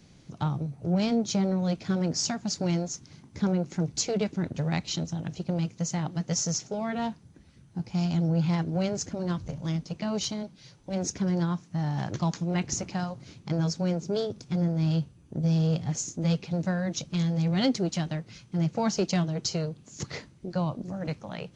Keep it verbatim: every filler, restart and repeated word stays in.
um, wind generally coming, surface winds coming from two different directions. I don't know if you can make this out, but this is Florida, okay, and we have winds coming off the Atlantic Ocean, winds coming off the Gulf of Mexico, and those winds meet, and then they they uh, they converge and they run into each other, and they force each other to go up vertically.